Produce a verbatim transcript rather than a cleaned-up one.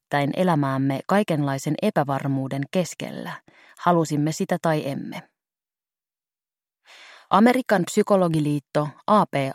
päivittäin elämäämme kaikenlaisen epävarmuuden keskellä, halusimme sitä tai emme. Amerikan psykologiliitto A P